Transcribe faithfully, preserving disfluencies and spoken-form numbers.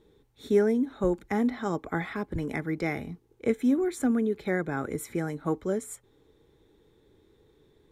Healing, hope, and help are happening every day. If you or someone you care about is feeling hopeless,